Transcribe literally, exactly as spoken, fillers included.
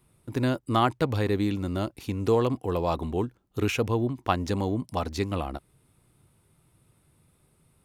ഉദാഹരണത്തിന്, നാട്ടഭൈരവിയിൽ നിന്ന് ഹിന്ദോളം ഉളവാകുമ്പോൾ ഋഷഭവും പഞ്ചമവും വർജ്യങ്ങളാണ്.